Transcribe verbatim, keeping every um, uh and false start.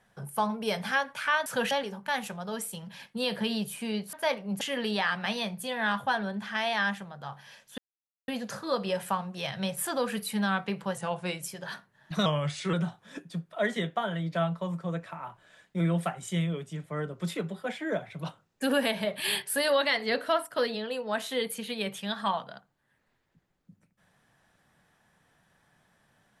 很方便，它它测试在里头干什么都行，你也可以去在你视力啊、买眼镜啊、换轮胎呀、什么的，所以就特别方便，每次都是去那儿被迫消费去的。嗯，是的，就而且办了一张 Costco 的卡，又有返现又有积分的，不去也不合适啊，是吧？对，所以我感觉 Costco 的盈利模式其实也挺好的。